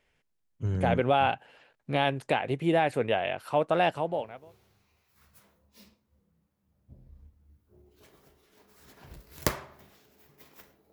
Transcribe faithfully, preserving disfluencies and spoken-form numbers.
อืกลายเป็นว่ามงานกะที่พี่ได้ส่วนใหญ่อะเขาตอนแรกเขาบอกนะ